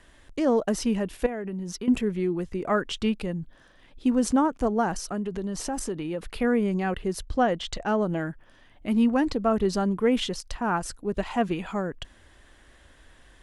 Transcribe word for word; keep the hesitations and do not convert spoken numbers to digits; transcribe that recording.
Ill as he had fared in his interview with the Archdeacon, he was not the less under the necessity of carrying out his pledge to Elinor, and he went about his ungracious task with a heavy heart.